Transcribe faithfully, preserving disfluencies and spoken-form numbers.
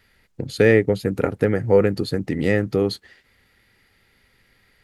no sé, concentrarte mejor en tus sentimientos.